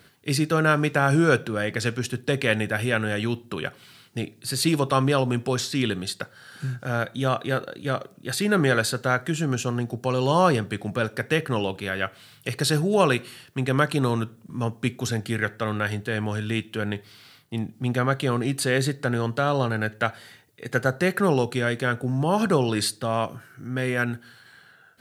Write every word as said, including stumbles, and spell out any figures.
ei siitä ole enää mitään hyötyä, eikä se pysty tekemään niitä hienoja juttuja, niin se siivotaan mieluummin pois silmistä. Mm. Ja, ja, ja, ja siinä mielessä tämä kysymys on niin kuin paljon laajempi kuin pelkkä teknologia, ja ehkä se huoli, minkä mäkin olen nyt, mä oon pikkusen kirjoittanut näihin teemoihin liittyen, niin, niin minkä mäkin olen itse esittänyt, on tällainen, että, että tämä teknologia ikään kuin mahdollistaa meidän